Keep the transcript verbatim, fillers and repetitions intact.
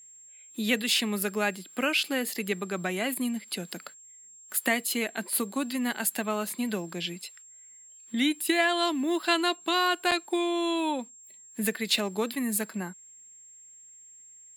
едущему загладить прошлое среди богобоязненных теток. Кстати, отцу Годвина оставалось недолго жить. «Летела муха на патоку!» — закричал Годвин из окна.